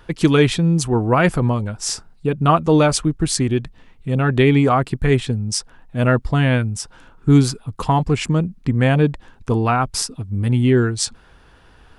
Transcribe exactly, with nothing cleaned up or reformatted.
Speculations were rife among us, yet not the less we proceeded in our daily occupations and our plans, whose accomplishment demanded the lapse of many years.